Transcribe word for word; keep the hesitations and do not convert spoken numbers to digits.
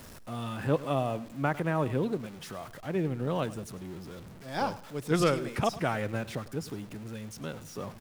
uh, Hil- uh, McAnally Hilgeman truck. I didn't even realize that's what he was in. Yeah, so with there's a teammates. Cup guy in that truck this week in Zane Smith. So.